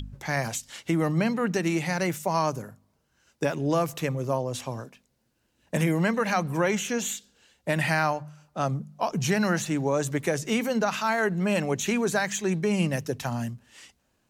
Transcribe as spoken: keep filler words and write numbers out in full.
past. He remembered that he had a father that loved him with all his heart. And he remembered how gracious and how um, generous he was, because even the hired men, which he was actually being at the time,